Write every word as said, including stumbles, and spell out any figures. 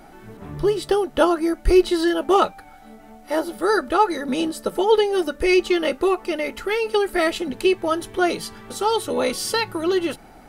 Please don't dog-ear pages in a book. As a verb, dog-ear means the folding of the page in a book in a triangular fashion to keep one's place. It's also a sacrilegious